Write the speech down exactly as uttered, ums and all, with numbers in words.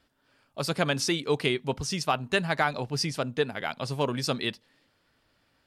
Og så kan man se, okay, hvor præcis var den den her gang, og hvor præcis var den den her gang. Og så får du ligesom et,